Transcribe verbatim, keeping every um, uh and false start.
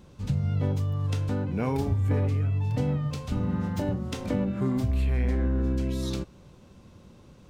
No video, who cares?